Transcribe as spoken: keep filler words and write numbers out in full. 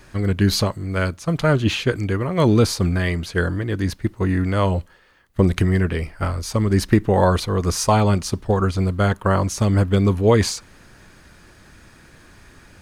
I'm going to do something that sometimes you shouldn't do, but I'm going to list some names here. Many of these people you know from the community. Uh, some of these people are sort of the silent supporters in the background. Some have been the voice